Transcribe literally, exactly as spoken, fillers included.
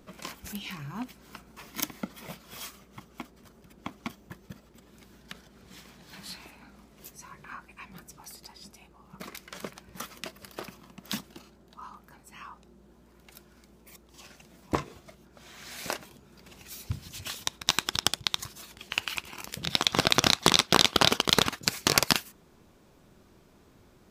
we have sorry, okay, I'm not supposed to touch the table. Okay. Oh, it comes out.